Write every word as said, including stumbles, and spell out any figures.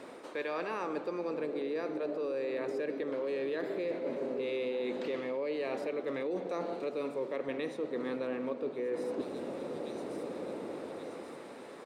Pero nada, me tomo con tranquilidad, trato de hacer que me voy de viaje, eh, que me voy a hacer lo que me gusta, trato de enfocarme en eso, que me andan en moto, que es